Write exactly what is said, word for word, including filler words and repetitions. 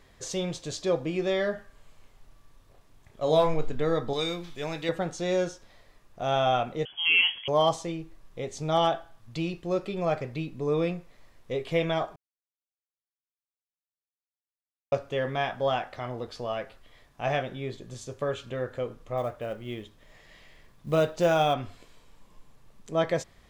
It seems to still be there, along with the Dura Blue. The only difference is um, it's glossy. It's not deep looking like a deep bluing. It came out what their matte black kind of looks like. I haven't used it. This is the first Duracoat product I've used. But um, like I said,